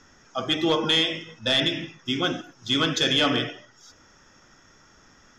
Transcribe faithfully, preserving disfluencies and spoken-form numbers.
अभी तो अपने दैनिक जीवन जीवनचर्या में